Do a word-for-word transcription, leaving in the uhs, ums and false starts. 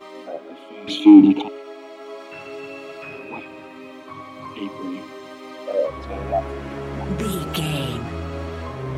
food and Be game.